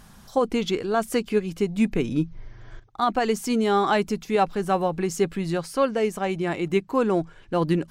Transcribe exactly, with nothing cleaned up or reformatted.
protéger la sécurité du pays. Un Palestinien a été tué après avoir blessé plusieurs soldats israéliens et des colons lors d'une